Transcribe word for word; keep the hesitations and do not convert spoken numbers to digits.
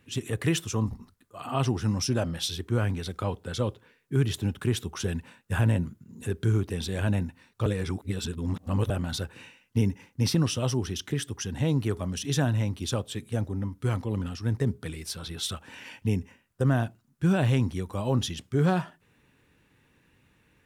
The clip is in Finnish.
ja Kristus on, asuu sinun sydämessäsi pyhähenkensä kautta ja sä oot yhdistynyt Kristukseen ja hänen pyhyytensä ja hänen kaljeisuukiasetumänsä, niin, niin sinussa asuu siis Kristuksen henki, joka on myös Isän henki, sä oot se ikään kuin pyhän kolminaisuuden temppeli itse asiassa, niin tämä pyhä henki, joka on siis pyhä,